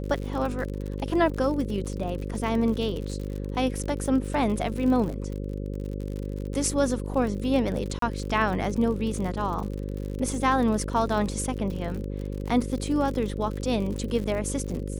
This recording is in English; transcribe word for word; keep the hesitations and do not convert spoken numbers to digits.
But, however, I cannot go with you today because I am engaged. I expect some friends every moment." This was, of course, vehemently talked down as no reason at all. Missus Allen was called on to second him, and the two others walked in to give their assistance.